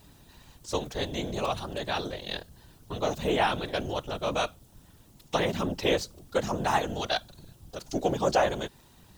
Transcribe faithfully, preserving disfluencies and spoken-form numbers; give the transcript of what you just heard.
ส่งเทรนนิ่งที่เราทำด้วยกันอะไรเงี้ยมันก็พยายามเหมือนกันหมดแล้วก็แบบตอนนี้ทำเทสก็ทำได้กันหมดอะแต่กูก็ไม่เข้าใจทำไม